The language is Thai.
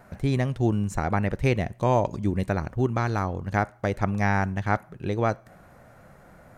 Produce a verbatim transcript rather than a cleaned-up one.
ที่นักทุนสถาบันในประเทศเนี่ยก็อยู่ในตลาดหุ้นบ้านเรานะครับไปทำงานนะครับเรียกว่า